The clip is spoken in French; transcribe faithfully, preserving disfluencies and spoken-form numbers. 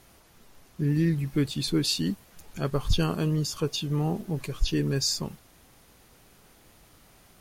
L'île du Petit-Saucy appartient administrativement au quartier Messan.